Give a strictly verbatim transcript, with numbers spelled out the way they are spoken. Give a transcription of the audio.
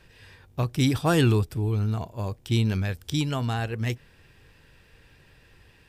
aki hajlott volna a Kína, mert Kína már meg